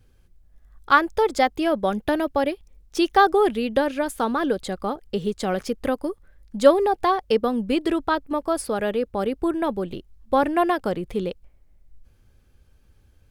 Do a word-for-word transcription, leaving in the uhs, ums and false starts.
ଆନ୍ତର୍ଜାତୀୟ ବଣ୍ଟନ ପରେ, ଚିକାଗୋ ରିଡରର ସମାଲୋଚକ ଏହି ଚଳଚ୍ଚିତ୍ରକୁ "ଯୌନତା ଏବଂ ବିଦ୍ରୂପାତ୍ମକ ସ୍ୱରରେ ପରିପୂର୍ଣ୍ଣ" ବୋଲି ବର୍ଣ୍ଣନା କରିଥିଲେ ।